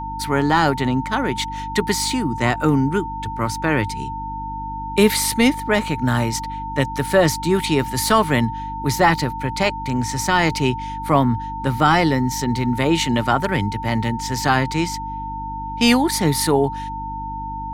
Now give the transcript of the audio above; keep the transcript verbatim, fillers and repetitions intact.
were allowed and encouraged to pursue their own route to prosperity. If Smith recognized that the first duty of the sovereign was that of protecting society from the violence and invasion of other independent societies, he also saw